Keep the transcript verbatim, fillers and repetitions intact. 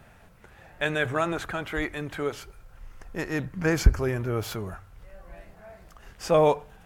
And they've run this country into a, it, it basically into a sewer. So